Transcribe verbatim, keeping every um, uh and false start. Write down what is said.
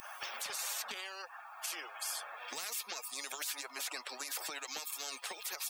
to scare Jews. Last month, the University of Michigan police cleared a month-long protest